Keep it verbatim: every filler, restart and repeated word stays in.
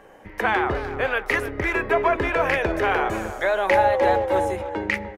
And I just beat it up, I need a hand towel. Girl, don't hide that pussy.